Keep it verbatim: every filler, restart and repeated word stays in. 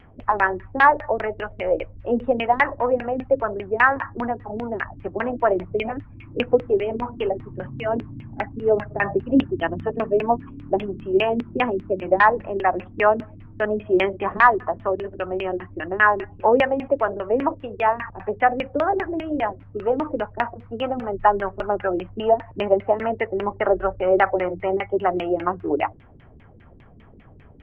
avanzar o retroceder. En general, obviamente, cuando ya una comuna se pone en cuarentena, es porque vemos que la situación ha sido bastante crítica. Nosotros vemos las incidencias en general en la región, son incidencias altas sobre el promedio nacional. Obviamente, cuando vemos que ya, a pesar de todas las medidas, si vemos que los casos siguen aumentando de forma progresiva, desgraciadamente tenemos que retroceder a cuarentena, que es la medida más dura.